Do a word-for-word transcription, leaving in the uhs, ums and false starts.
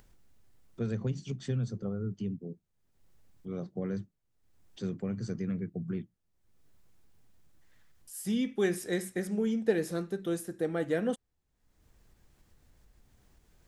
Pues dejó instrucciones a través del tiempo, las cuales se supone que se tienen que cumplir. Sí, pues es, es muy interesante todo este tema. Ya no